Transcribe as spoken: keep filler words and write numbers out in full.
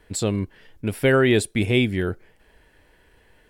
some nefarious behavior.